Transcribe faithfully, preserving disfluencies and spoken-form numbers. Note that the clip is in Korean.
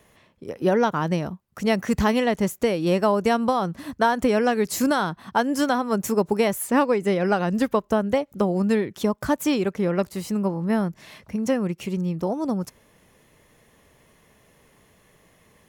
연락 안 해요. 그냥 그 당일날 됐을 때 얘가 어디 한번 나한테 연락을 주나 안 주나 한번 두고 보겠어 하고 이제 연락 안 줄 법도 한데 너 오늘 기억하지? 이렇게 연락 주시는 거 보면 굉장히 우리 규리님 너무너무